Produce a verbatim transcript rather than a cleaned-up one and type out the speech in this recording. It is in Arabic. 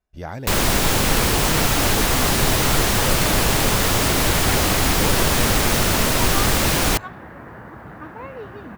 عليه.